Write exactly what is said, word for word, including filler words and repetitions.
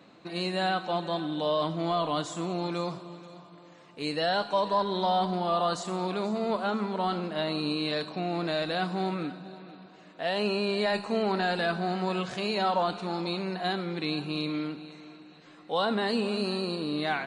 إذا قضى الله ورسوله إذا قضى الله ورسوله أمرا أن يكون لهم أن يكون لهم الخيرة من أمرهم ومن يعلم